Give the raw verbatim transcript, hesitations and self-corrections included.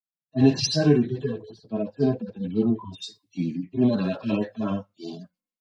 È necessario ripetere questa operazione per tre giorni consecutivi prima della coletta mattina.